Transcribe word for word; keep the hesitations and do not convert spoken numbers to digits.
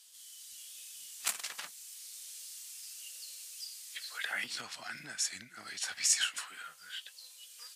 Ich wollte eigentlich noch woanders hin, aber jetzt habe ich sie schon früher erwischt.